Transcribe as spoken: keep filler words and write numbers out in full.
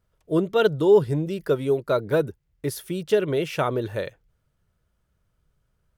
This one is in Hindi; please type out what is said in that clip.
उन पर दो हिंदी कवियों का गद, इस फ़ीचर में शामिल है.